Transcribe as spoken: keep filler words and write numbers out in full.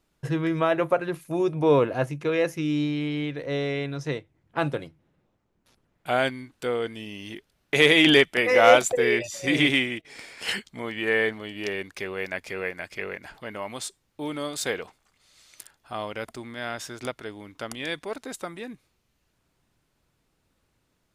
Soy muy malo para el fútbol, así que voy a decir, eh, no sé, Anthony. Anthony. ¡Ey, le pegaste! ¡Eh! Sí. Muy bien, muy bien. Qué buena, qué buena, qué buena. Bueno, vamos uno cero. Ahora tú me haces la pregunta a mí de deportes también.